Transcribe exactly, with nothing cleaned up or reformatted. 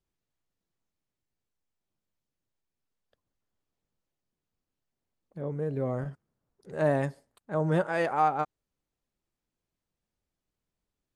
É o melhor. É, é o me... a, a-